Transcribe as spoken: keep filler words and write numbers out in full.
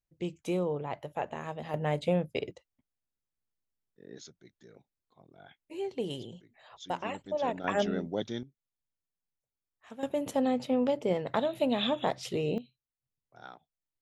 a big deal, like the fact that I haven't had Nigerian food? It's a big deal. Can't lie. Really? So but I feel like a Nigerian I'm... wedding? Have I been to a Nigerian wedding? I don't think I have actually. Wow.